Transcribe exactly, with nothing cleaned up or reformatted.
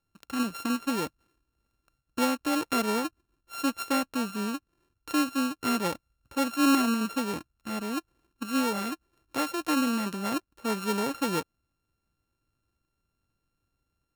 Connection होयो Airtel आरो सिक्सआ two जि three जि आरो फ'र जि माइमेन होयो आरो जिअ'आ गासै तामिलनाडुआव फ'र जिल' होयो।